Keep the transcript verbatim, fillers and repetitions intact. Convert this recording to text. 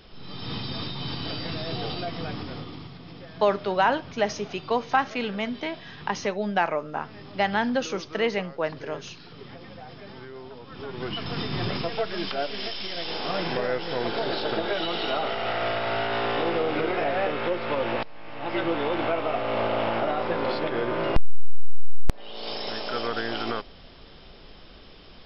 Portugal clasificó fácilmente a segunda ronda, ganando sus tres encuentros.